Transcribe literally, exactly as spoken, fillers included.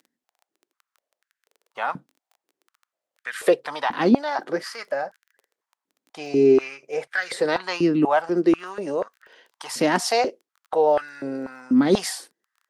¿Ya? Perfecto. Mira, hay una receta que es tradicional del lugar donde yo vivo, que se hace con maíz.